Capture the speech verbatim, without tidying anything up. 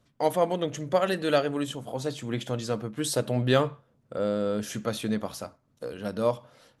Enfin bon, donc tu me parlais de la Révolution française, tu voulais que je t'en dise un peu plus, ça tombe bien. Euh, je suis passionné par ça. Euh, j'adore.